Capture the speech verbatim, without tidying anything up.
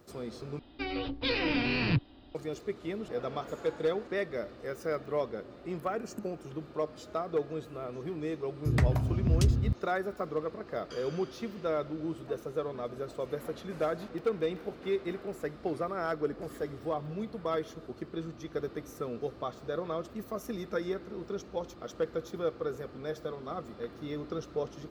No aviões pequenos, é da marca Petrel, pega essa droga em vários pontos do próprio estado, alguns na, no Rio Negro, alguns no Alto Solimões, e traz essa droga para cá. É o motivo da, do uso dessas aeronaves é a sua versatilidade e também porque ele consegue pousar na água, ele consegue voar muito baixo, o que prejudica a detecção por parte da aeronáutica e facilita aí o transporte. A expectativa, por exemplo, nesta aeronave é que o transporte de